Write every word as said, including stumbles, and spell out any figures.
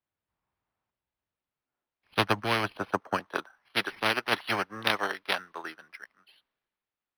Though the boy was disappointed, he decided that he would never again believe in dreams.